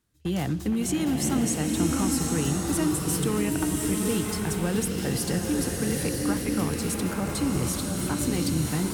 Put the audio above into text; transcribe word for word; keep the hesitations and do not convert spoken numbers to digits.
p m, the Museum of Somerset on Castle Green presents the story of Alfred Leet. As well as the poster, he was a prolific graphic artist and cartoonist, a fascinating event